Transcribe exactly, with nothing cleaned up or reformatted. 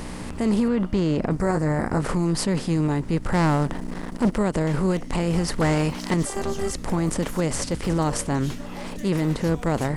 Then he would be a brother of whom Sir Hugh might be proud, a brother who would pay his way and settle his points at whist if he lost them, even to a brother.